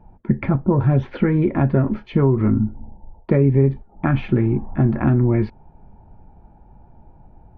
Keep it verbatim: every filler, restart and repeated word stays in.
The couple has three adult children: David, Ashley and Anne Wesley.